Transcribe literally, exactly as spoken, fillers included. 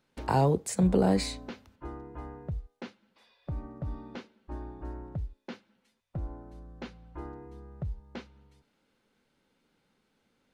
out some blush.